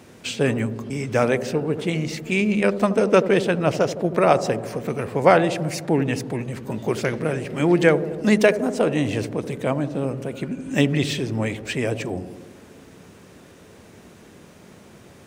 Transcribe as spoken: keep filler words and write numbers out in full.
Szczeniuk i Darek Sobociński. I odtąd datuje się nasza współpraca. Fotografowaliśmy wspólnie, wspólnie w konkursach braliśmy udział. No i tak na co dzień się spotykamy. To taki najbliższy z moich przyjaciół.